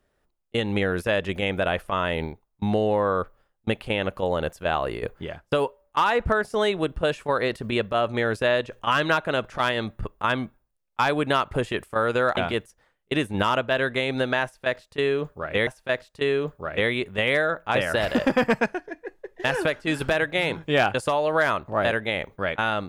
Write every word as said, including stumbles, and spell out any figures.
in Mirror's Edge, a game that I find more mechanical in its value. Yeah. So I personally would push for it to be above Mirror's Edge. I'm not going to try and pu- I'm I would not push it further. Yeah. I think it's it is not a better game than Mass Effect two. Right. There, Mass Effect two. Right. There you there, there. I said it. Mass Effect two is a better game. Yeah. Just all around. Right. Better game. Right. Um